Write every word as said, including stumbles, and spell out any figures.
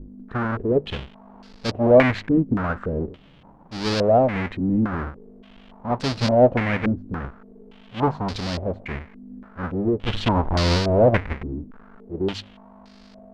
to interrupt him. But you are mistaken, my friend. You will allow me to name you. Nothing can alter my destiny. Listen to my history, and you will perceive how irrevocably it is